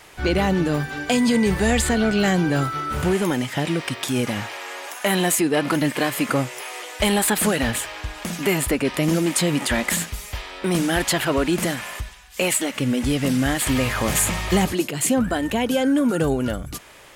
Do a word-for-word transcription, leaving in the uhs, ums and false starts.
Esperando en Universal Orlando. Puedo manejar lo que quiera. En la ciudad con el tráfico. En las afueras. Desde que tengo mi Chevy Trax. Mi marcha favorita es la que me lleve más lejos. La aplicación bancaria número uno.